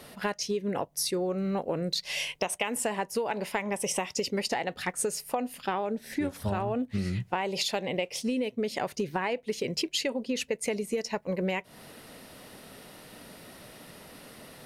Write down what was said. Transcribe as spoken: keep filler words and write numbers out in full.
operativen Optionen. Und das Ganze hat so angefangen, dass ich sagte, ich möchte eine Praxis von Frauen für, für Frauen, Frauen mhm. weil ich schon in der Klinik mich auf die weibliche Intimchirurgie spezialisiert habe und gemerkt